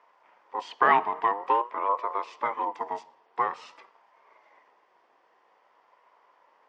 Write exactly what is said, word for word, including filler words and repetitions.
The spider dug deeper into this, into this dust.